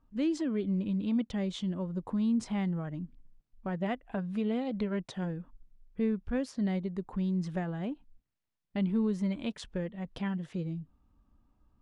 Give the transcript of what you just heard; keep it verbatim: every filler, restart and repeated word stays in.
These are written in imitation of the Queen's handwriting, by that of Villers de Rétaux, who personated the Queen's valet, and who was an expert at counterfeiting.